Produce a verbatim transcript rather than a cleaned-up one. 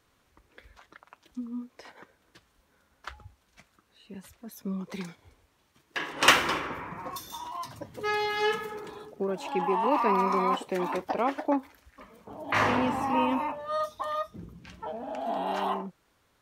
Вот. Сейчас посмотрим. Курочки бегут, они думают, что им тут травку принесли.